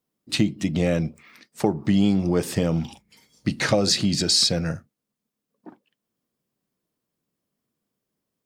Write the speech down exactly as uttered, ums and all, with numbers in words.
critiqued again for being with him because he's a sinner.